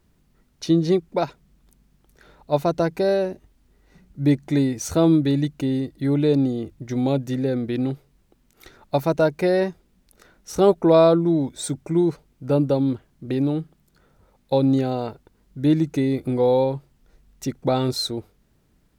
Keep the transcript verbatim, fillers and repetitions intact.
Cinjikpa afatake bekle sram belike yoleni juma dilem benu. Afatake sram kloalu suklu dandam benu. Onia belike ngɔ tikpanso.